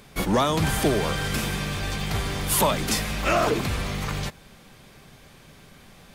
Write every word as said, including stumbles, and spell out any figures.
Round four. Fight.